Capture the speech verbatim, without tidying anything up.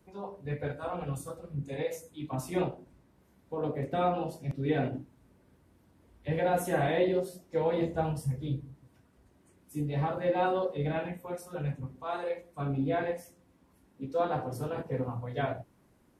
despertaron en nosotros interés y pasión por lo que estábamos estudiando. Es gracias a ellos que hoy estamos aquí, sin dejar de lado el gran esfuerzo de nuestros padres, familiares y todas las personas que nos apoyaron.